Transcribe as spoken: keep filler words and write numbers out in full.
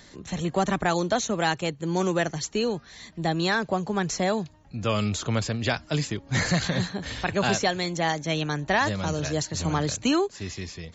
fer-li quatre preguntes sobre aquest món obert d'estiu. Damià, quan comenceu? Doncs comencem ja a l'estiu. Perquè oficialment ja, ja hi hem entrat, ja hem fa dos entrat, dies que ja som a l'estiu. Sí, sí, sí.